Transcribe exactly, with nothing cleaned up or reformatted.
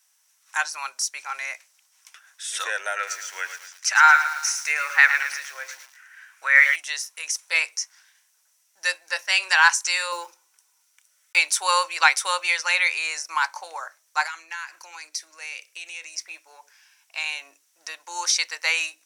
I just wanted to speak on that. So, you said a lot of situations. I'm still having a situation where you just expect the the thing that I still in twelve like twelve years later is my core. Like, I'm not going to let any of these people and the bullshit that they